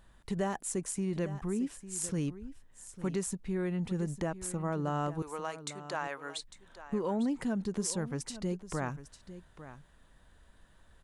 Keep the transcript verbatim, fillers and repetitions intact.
To that succeeded a brief sleep, for disappearing into the depths of our love, we were like two divers who only come to the surface to take breath.